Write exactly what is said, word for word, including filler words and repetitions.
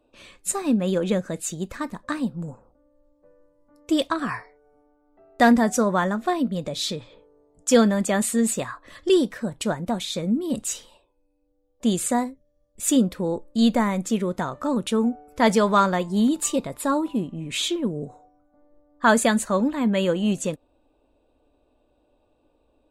再没有任何其他的爱慕。第二，当他做完了外面的事，就能将思想立刻转到神面前。第三，信徒一旦进入祷告中，他就忘了一切的遭遇与事物，好像从来没有遇见